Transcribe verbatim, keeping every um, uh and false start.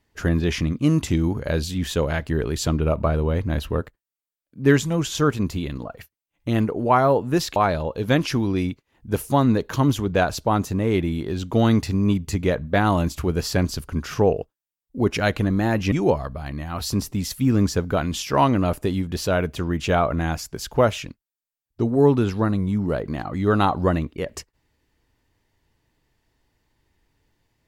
transitioning into, as you so accurately summed it up, by the way, nice work, there's no certainty in life. And while this while eventually the fun that comes with that spontaneity is going to need to get balanced with a sense of control, which I can imagine you are by now, since these feelings have gotten strong enough that you've decided to reach out and ask this question. The world is running you right now. You're not running it.